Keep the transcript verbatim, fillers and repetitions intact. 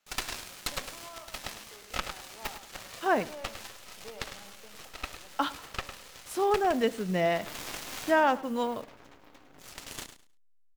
はい。あ、そうなんですね。じゃあ、その